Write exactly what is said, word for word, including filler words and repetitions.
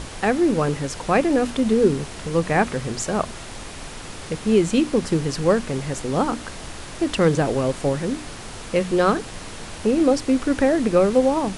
Everyone has quite enough to do to look after himself. If he is equal to his work and has luck, it turns out well for him. If not, he must be prepared to go to the wall.